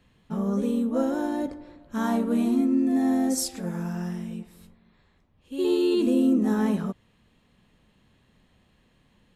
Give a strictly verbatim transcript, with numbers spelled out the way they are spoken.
Hollywood, I win the strife, heeding thy